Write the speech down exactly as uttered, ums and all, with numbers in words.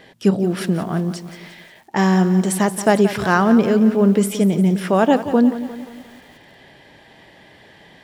gerufen. Und ähm, das hat zwar die Frauen irgendwo ein bisschen in den Vordergrund